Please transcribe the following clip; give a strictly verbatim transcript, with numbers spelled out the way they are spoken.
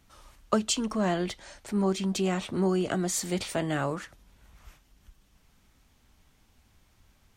Wyt ti'n gweld fy mod i'n deall mwy am y sefyllfa nawr?